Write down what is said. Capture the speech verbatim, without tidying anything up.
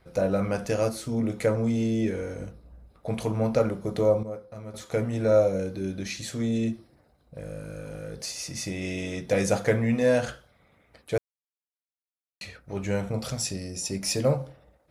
T'as l'Amaterasu, le Kamui, euh, contrôle mental, le Koto Ama- Amatsukami là, euh, de, de Shisui. Euh, c'est, c'est- t'as les arcanes lunaires. Tu vois, pour du un contre un, c'est c'est excellent.